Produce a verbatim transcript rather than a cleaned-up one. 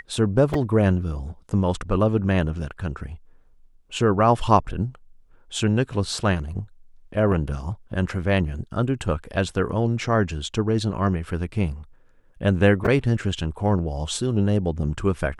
Sir Bevil Granville, the most beloved man of that country, Sir Ralph Hopton, Sir Nicholas Slanning, Arundel, and Trevanion undertook as their own charges to raise an army for the king, and their great interest in Cornwall soon enabled them to effect